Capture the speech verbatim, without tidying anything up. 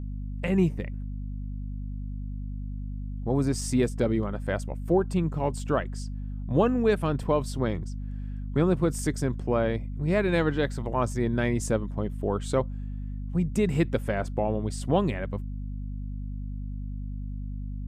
anything. What was this C S W on a fastball? fourteen called strikes. One whiff on twelve swings. We only put six in play. We had an average exit velocity of ninety-seven point four, so we did hit the fastball when we swung at it, but